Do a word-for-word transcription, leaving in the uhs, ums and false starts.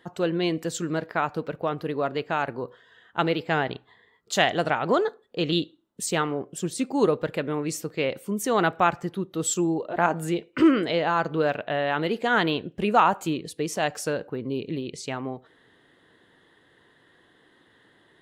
attualmente sul mercato per quanto riguarda i cargo americani. C'è la Dragon e lì siamo sul sicuro perché abbiamo visto che funziona, parte tutto su razzi e hardware eh, americani, privati, SpaceX, quindi lì siamo